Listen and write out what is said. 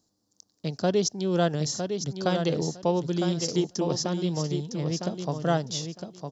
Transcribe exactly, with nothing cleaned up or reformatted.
Encourage new runners, Encourage the new kind runners, that will probably sleep through a Sunday morning and wake up for brunch.